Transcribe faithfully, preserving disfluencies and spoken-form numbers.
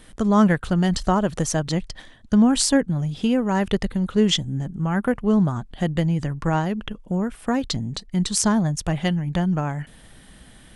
The longer Clement thought of the subject, the more certainly he arrived at the conclusion that Margaret Wilmot had been either bribed or frightened into silence by Henry Dunbar.